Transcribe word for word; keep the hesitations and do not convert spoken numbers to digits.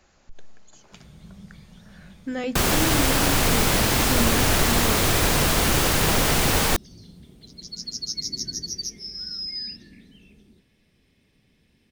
найти